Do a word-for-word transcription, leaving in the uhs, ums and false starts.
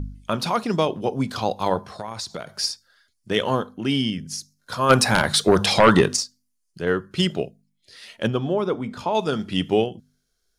I'm talking about what we call our prospects. They aren't leads, contacts, or targets. They're people. And the more that we call them people,